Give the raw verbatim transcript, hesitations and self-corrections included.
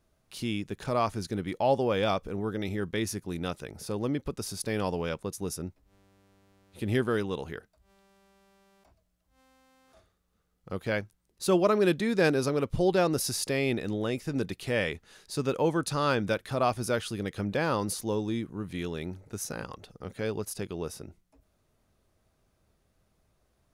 key, the cutoff is going to be all the way up, and we're going to hear basically nothing. So let me put the sustain all the way up. Let's listen. You can hear very little here. Okay. So what I'm going to do then is I'm going to pull down the sustain and lengthen the decay so that over time that cutoff is actually going to come down, slowly revealing the sound. Okay, let's take a listen.